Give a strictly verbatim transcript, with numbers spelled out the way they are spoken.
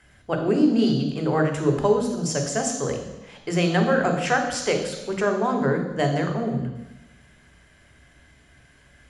What we need in order to oppose them successfully is a number of sharp sticks which are longer than their own.